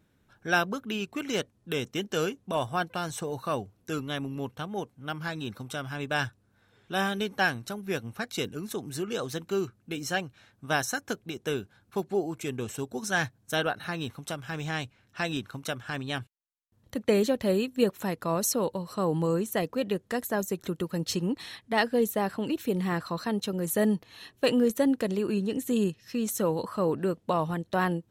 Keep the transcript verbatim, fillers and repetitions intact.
là bước đi quyết liệt để tiến tới bỏ hoàn toàn sổ hộ khẩu từ ngày mùng một tháng một năm hai nghìn không trăm hai mươi ba, là nền tảng trong việc phát triển ứng dụng dữ liệu dân cư, định danh và xác thực điện tử phục vụ chuyển đổi số quốc gia giai đoạn hai nghìn không trăm hai mươi hai đến hai nghìn không trăm hai mươi lăm. Thực tế cho thấy việc phải có sổ hộ khẩu mới giải quyết được các giao dịch thủ tục hành chính đã gây ra không ít phiền hà khó khăn cho người dân. Vậy người dân cần lưu ý những gì khi sổ hộ khẩu được bỏ hoàn toàn